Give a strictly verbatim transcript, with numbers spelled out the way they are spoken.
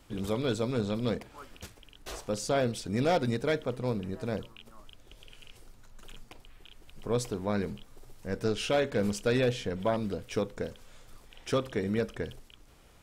Идем за мной, за мной, за мной. Спасаемся. Не надо, не трать патроны, не трать. Просто валим. Это шайка настоящая, банда, четкая. Четкая и меткая.